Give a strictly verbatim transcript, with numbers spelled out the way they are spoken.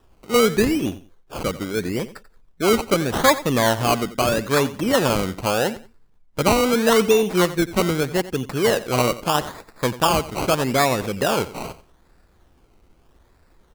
Maybe, said the idiot. Worse than the sulfonal habit by a great deal, I am told. But I am in no danger of becoming a victim to it while it costs from five to seven dollars a dose.